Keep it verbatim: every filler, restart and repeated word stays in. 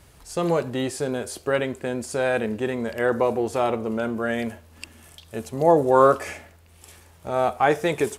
somewhat decent at spreading Thinset and getting the air bubbles out of the membrane. It's more work. Uh, I think it's